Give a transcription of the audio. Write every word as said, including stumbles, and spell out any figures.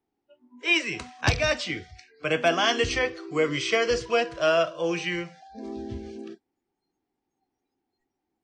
Easy, I got you. But if I land the trick, whoever you share this with, uh, owes you